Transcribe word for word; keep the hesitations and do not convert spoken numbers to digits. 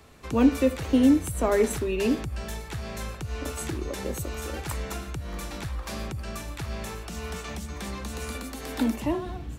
one fifteen, Sorry Sweetie. Let's see what this looks like. Okay,